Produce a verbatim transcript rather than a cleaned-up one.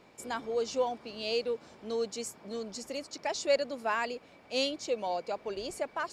Na rua João Pinheiro, no, no distrito de Cachoeira do Vale, em Timóteo. A polícia passou